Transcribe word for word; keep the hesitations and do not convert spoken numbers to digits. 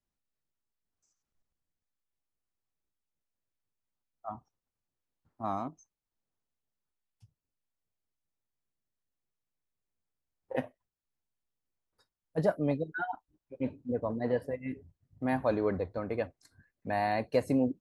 हाँ हाँ। अच्छा मेरे को ना, देखो मैं जैसे मैं हॉलीवुड देखता हूँ, ठीक है। मैं कैसी मूवी